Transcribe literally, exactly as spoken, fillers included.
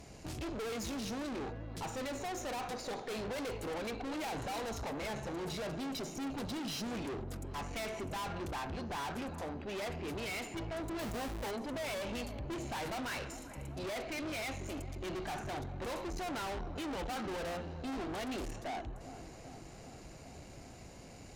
E dois de junho. A seleção será por sorteio eletrônico e as aulas começam no dia vinte e cinco de julho. Acesse w w w ponto i f m s ponto e d u ponto b r e saiba mais. I F M S, educação profissional, inovadora e humanista.